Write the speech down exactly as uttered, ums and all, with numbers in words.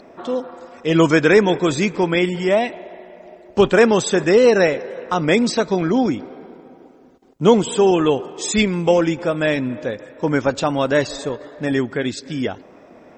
e lo vedremo così come Egli è, potremo sedere a mensa con Lui, non solo simbolicamente come facciamo adesso nell'Eucaristia,